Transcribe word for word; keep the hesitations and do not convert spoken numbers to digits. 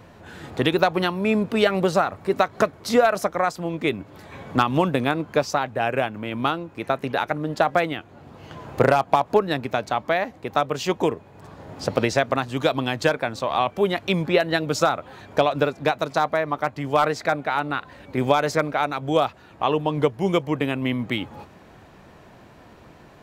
Jadi kita punya mimpi yang besar, kita kejar sekeras mungkin. Namun dengan kesadaran memang kita tidak akan mencapainya. Berapapun yang kita capai, kita bersyukur. Seperti saya pernah juga mengajarkan soal punya impian yang besar. Kalau nggak tercapai maka diwariskan ke anak, diwariskan ke anak buah, lalu menggebu-gebu dengan mimpi.